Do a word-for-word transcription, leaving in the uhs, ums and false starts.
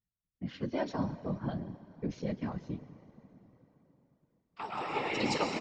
世界上都很有协调性。这种